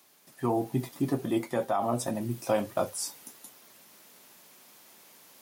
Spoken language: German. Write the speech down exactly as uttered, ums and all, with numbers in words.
Die Büromitglieder belegte er damals einen mittleren Platz.